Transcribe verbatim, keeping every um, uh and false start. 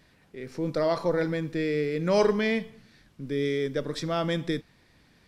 Eh, fue un trabajo realmente enorme de, de aproximadamente